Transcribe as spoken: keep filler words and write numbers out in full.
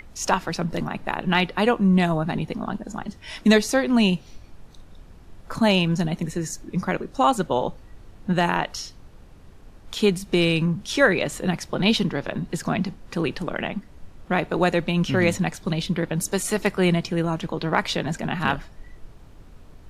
stuff or something like that. And I, I don't know of anything along those lines. I mean, there's certainly claims, and I think this is incredibly plausible, that kids being curious and explanation-driven is going to, to lead to learning, right? But whether being curious mm-hmm. and explanation-driven specifically in a teleological direction is going to have